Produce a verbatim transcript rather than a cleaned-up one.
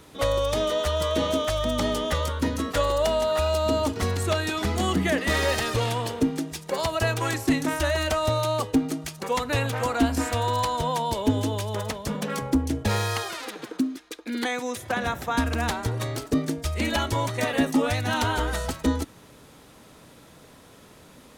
La farra y las mujeres buenas.